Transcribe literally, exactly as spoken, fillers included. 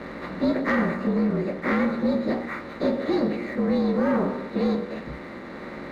If our views are taken, it thinks we won't think.